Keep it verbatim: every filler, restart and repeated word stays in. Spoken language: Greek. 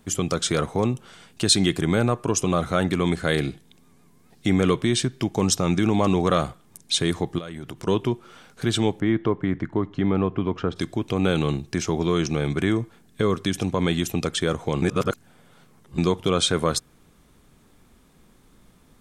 των ταξιαρχών και συγκεκριμένα προς τον Αρχάγγελο Μιχαήλ. Η μελοποίηση του Κωνσταντίνου Μανουγρά σε ήχο πλάγιο του πρώτου χρησιμοποιεί το ποιητικό κείμενο του δοξαστικού των Ένων της ογδόης Νοεμβρίου, εορτής των Παμεγίστων Ταξιαρχών. Δόκτωρα Σεβαστή